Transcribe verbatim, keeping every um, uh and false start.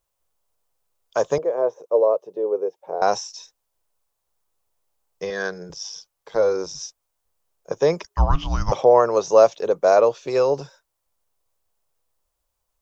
I think it has a lot to do with his past. And because I think originally the horn was left at a battlefield.